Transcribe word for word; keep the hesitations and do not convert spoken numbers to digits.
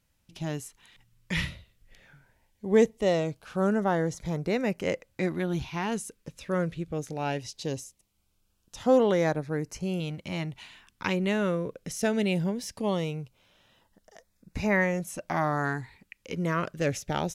because with the coronavirus pandemic, it, it really has thrown people's lives just totally out of routine. And I know so many homeschooling parents are now, their spouse